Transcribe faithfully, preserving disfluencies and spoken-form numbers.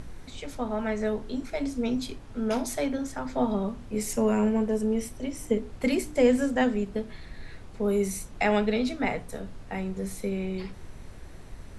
de forró, mas eu infelizmente não sei dançar forró. Isso é uma das minhas trice- tristezas da vida, pois é uma grande meta ainda ser